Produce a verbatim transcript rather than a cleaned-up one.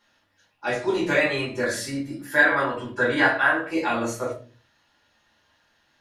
Alcuni treni Intercity fermano tuttavia anche alla stazione